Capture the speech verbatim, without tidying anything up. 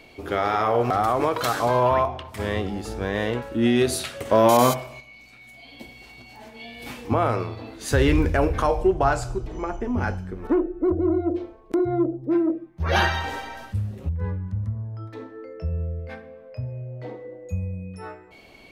Calma, calma, calma. Ó, vem, isso, vem. Isso, ó. Mano, isso aí é um cálculo básico de matemática, mano.